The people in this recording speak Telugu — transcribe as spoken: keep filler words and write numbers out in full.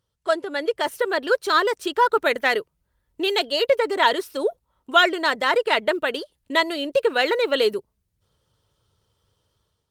కొంతమంది కస్టమర్లు చాలా చికాకు పెడతారు. నిన్న గేటు దగ్గర అరుస్తూ, వాళ్ళు నా దారికి అడ్డంపడి, నన్ను ఇంటికి వెళ్ళనివ్వలేదు.